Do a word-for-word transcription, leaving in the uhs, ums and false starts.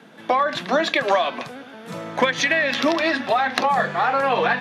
Bart's Brisket Rub. Question is, who is Black Bart? I don't know. That's